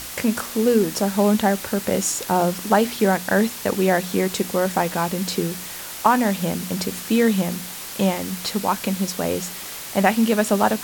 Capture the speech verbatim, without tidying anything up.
concludes our whole entire purpose of life here on earth, that we are here to glorify God and to honor him and to fear him and to walk in his ways. And that can give us a lot of